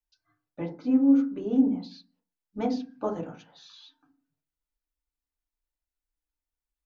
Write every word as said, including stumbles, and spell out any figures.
Per tribus veïnes més poderoses.